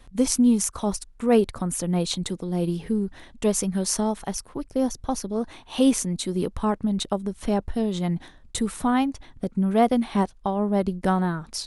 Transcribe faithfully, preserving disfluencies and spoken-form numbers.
This news caused great consternation to the lady, who, dressing herself as quickly as possible, hastened to the apartment of the fair Persian, to find that Noureddin had already gone out.